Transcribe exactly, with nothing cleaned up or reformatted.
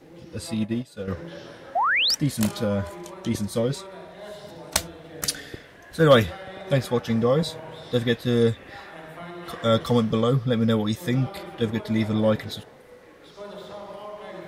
a C D, so decent, uh, decent size. So anyway, thanks for watching, guys. Don't forget to uh, comment below, let me know what you think. Don't forget to leave a like and subscribe.